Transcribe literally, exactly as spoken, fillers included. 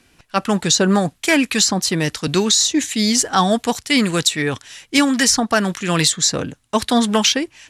Rappelons que seulement quelques centimètres d'eau suffisent à emporter une voiture. Et on ne descend pas non plus dans les sous-sols. Hortense Blanchet,